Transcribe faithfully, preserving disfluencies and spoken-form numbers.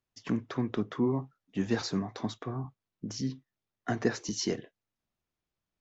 Les questions tournent autour du versement transport dit interstitiel.